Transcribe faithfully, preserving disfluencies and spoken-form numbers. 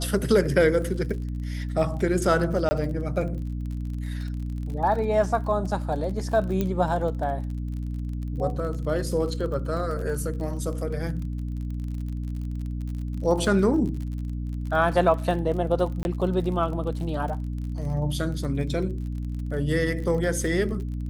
पता लग जाएगा तुझे, अब तेरे सारे फल आ जाएंगे बाहर। यार ये ऐसा कौन सा फल है जिसका बीज बाहर होता है? बता भाई, सोच के बता, ऐसा कौन सा फल है? ऑप्शन दूं? हाँ चल ऑप्शन दे, मेरे को तो बिल्कुल भी दिमाग में कुछ नहीं आ रहा। ऑप्शन सुन ले चल। ये एक तो हो गया सेब,